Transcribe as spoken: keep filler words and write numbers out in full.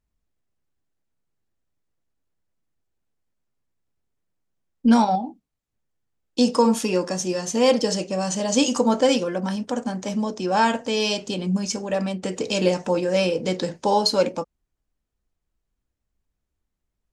No, y confío que así va a ser, yo sé que va a ser así, y como te digo, lo más importante es motivarte, tienes muy seguramente te- el apoyo de, de tu esposo, el papá.